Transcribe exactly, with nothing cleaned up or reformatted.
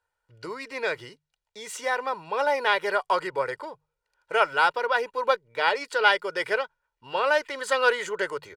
दुई दिनअघि इसिआरमा मलाई नाघेर अघि बढेको र लापरवाहीपूर्वक गाडी चलाएको देखेर मलाई तिमीसँग रिस उठेको थियो।